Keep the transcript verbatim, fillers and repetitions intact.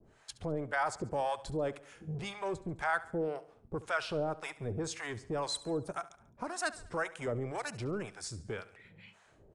is playing basketball to like the most impactful professional athlete in the history of Seattle sports. How does that strike you? I mean, what a journey this has been.